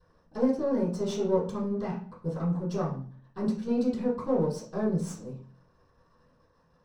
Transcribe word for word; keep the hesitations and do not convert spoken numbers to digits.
A little later she walked on deck with Uncle John and pleaded her cause earnestly.